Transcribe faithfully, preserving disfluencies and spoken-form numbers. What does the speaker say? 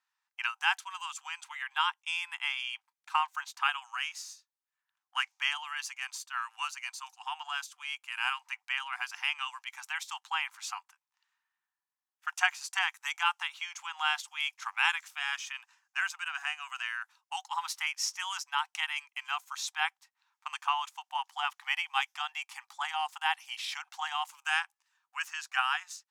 You know, that's one of those wins where you're not in a conference title race like Baylor is against, or was against Oklahoma last week, and I don't think Baylor has a hangover because they're still playing for something. For Texas Tech, they got that huge win last week, dramatic fashion. There's a bit of a hangover there. Oklahoma State still is not getting enough respect from the College Football Playoff Committee. Mike Gundy can play off of that. He should play off of that with his guys.